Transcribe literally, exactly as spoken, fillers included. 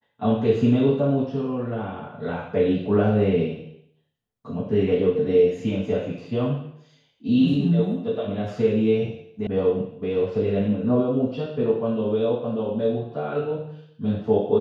Aunque sí me gustan mucho la- las películas de, ¿cómo te diría yo? De ciencia ficción. Y me Ujú. gusta también las series, de- veo, veo series de anime. No veo muchas, pero cuando veo, cuando me gusta algo, me enfoco